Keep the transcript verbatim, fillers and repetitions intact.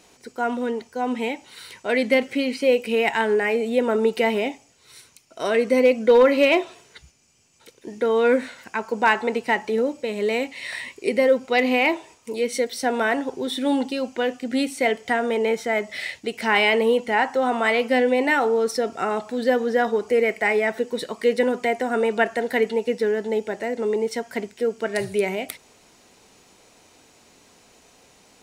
तो कम हो कम है। और इधर फिर से एक है आलना, ये मम्मी का है। और इधर एक डोर है, डोर आपको बाद में दिखाती हूँ। पहले इधर ऊपर है ये सब सामान। उस रूम के ऊपर की भी सेल्फ था, मैंने शायद दिखाया नहीं था। तो हमारे घर में ना वो सब पूजा वूजा होते रहता है या फिर कुछ ओकेजन होता है तो हमें बर्तन खरीदने की ज़रूरत नहीं पड़ता है। मम्मी ने सब खरीद के ऊपर रख दिया है।